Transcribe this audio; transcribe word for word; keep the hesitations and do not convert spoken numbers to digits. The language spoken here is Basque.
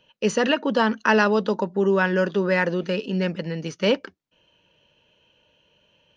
Eserlekutan ala boto kopuruan lortu behar dute independentistek?